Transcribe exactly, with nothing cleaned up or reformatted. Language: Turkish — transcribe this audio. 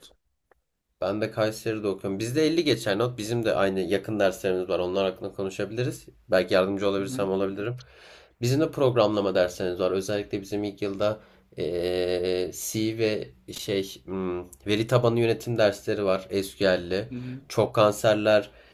Ben de Kayseri'de okuyorum. Bizde elli geçer not. Bizim de aynı yakın derslerimiz var. Onlar hakkında konuşabiliriz. Belki yardımcı Hı. olabilirsem olabilirim. Bizim de programlama derslerimiz var. Özellikle bizim ilk yılda eee, C ve şey hmm, veri tabanı yönetim dersleri var. S Q L'li. Hı hı. Çok kanserler.